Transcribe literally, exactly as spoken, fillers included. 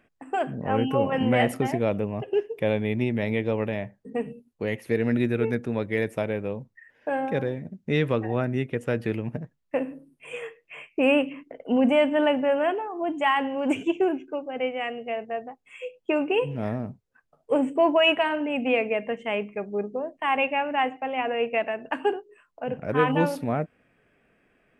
वही तो, मुंह बन मैं इसको जाता है। सिखा दूंगा। कह रहा नहीं नहीं, महंगे कपड़े हैं, कोई एक्सपेरिमेंट की जरूरत नहीं, तुम अकेले सारे दो। कह हाँ। रहे ये भगवान, ये कैसा जुल्म है। ये मुझे ऐसा लगता था ना, वो जानबूझ के उसको परेशान करता था, क्योंकि हाँ। उसको कोई काम नहीं दिया गया था, शाहिद कपूर को सारे काम राजपाल यादव ही कर रहा था। और, और अरे खाना। वो स्मार्ट